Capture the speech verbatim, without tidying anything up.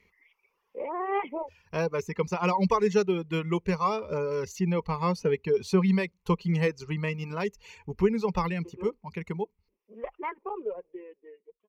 Eh bah, c'est comme ça. Alors, on parlait déjà de, de l'opéra, euh, Sydney Opera House, avec euh, ce remake Talking Heads Remain in Light. Vous pouvez nous en parler un petit peu, en quelques mots? L'album de, de, de